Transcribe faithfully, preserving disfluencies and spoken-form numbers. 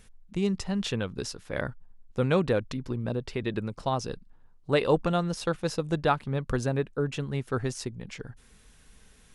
The intention of this affair, though no doubt deeply meditated in the closet, lay open on the surface of the document presented urgently for his signature.